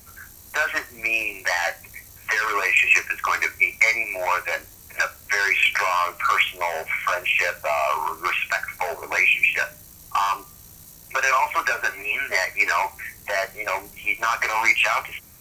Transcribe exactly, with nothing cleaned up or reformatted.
doesn't mean that their relationship is going to be any more than a very strong personal friendship, uh, respectful relationship. Um, but it also doesn't mean that, you know, that, you know, he's not going to reach out to